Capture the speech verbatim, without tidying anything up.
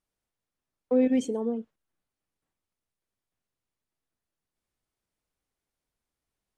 Oui, oui, c'est normal.